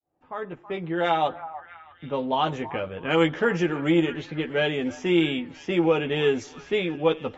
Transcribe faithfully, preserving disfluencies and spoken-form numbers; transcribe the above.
hard to figure out the logic of it. And I would encourage you to read it just to get ready and see see what it is, see what the